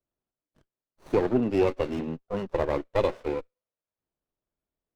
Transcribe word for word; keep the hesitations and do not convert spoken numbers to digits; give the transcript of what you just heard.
Si algun dia tenim un treball per a fer